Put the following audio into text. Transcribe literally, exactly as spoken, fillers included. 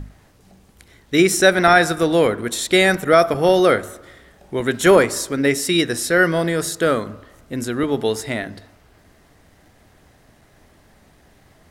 These seven eyes of the Lord, which scan throughout the whole earth, will rejoice when they see the ceremonial stone in Zerubbabel's hand.